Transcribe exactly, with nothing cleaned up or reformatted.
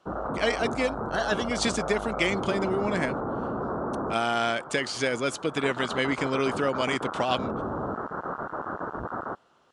I, again, I, I think it's just a different game plan that we want to have. Uh, Texas says, let's split the difference. Maybe we can literally throw money at the problem.